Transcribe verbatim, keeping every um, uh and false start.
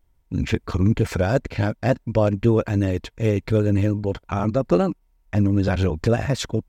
groente, fruit, waardoor, en hij, hij wil een heel bord aardappelen, en dan is daar zo'n klein schop